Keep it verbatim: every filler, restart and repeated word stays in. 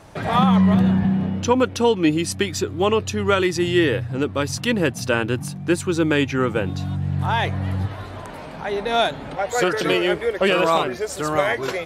Ah, brother. Tom had told me he speaks at one or two rallies a year, and that by skinhead standards, this was a major event. Hi. How you doing? Nice to meet you. Oh yeah, that's fine. This is Magazine.